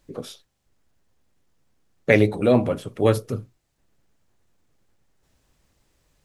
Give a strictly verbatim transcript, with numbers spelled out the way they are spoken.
Pues, peliculón, por supuesto.